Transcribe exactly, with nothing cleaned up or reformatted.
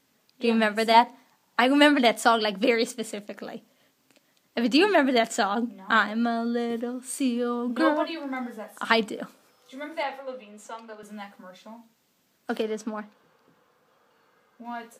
Do you yes. remember that? I remember that song like very specifically. If do you remember that song? No. I'm a little seal girl. Nobody remembers that song. I do. Do you remember the Avril Lavigne song that was in that commercial? Okay, there's more. What?